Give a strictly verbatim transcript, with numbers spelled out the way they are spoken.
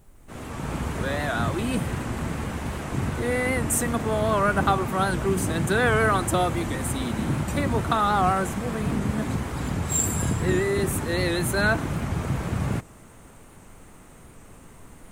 Where are we? In Singapore at the Harbourfront Cruise Center. On top you can see the cable cars moving. It is, it is a